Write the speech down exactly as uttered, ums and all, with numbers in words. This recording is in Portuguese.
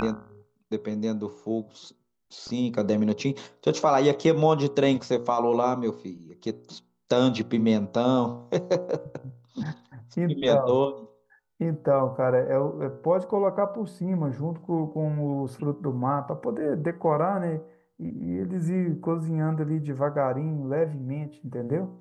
dependendo do fogo, cinco a dez minutinhos. Deixa eu te falar, e aqui é um monte de trem que você falou lá, meu filho. Aqui é tanto de pimentão. Então, então, cara, é, é, pode colocar por cima, junto com, com os frutos do mar, para poder decorar, né? E, e eles ir cozinhando ali devagarinho, levemente, entendeu?